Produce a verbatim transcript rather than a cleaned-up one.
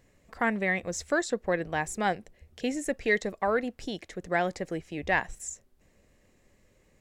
Omicron variant was first reported last month, cases appear to have already peaked with relatively few deaths.